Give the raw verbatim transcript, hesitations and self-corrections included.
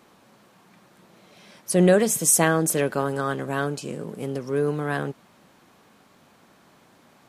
So notice the sounds that are going on around you, in the room around